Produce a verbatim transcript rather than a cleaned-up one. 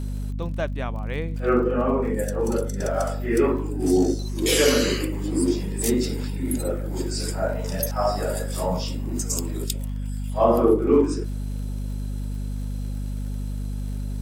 သုံးသပ်ပြပါတယ်အဲ့တော့ကျွန်တော်တို့အနေနဲ့သုံးသပ်ပြတာဒီလိုကိုဒီကနေ့ဒီနေ့ချင်းဒီလိုစကားအနေနဲ့ထားပြတဲ့အကြောင်းရှိကိုကျွန်တော်တို့ပြောအောင်ဆိုသူတို့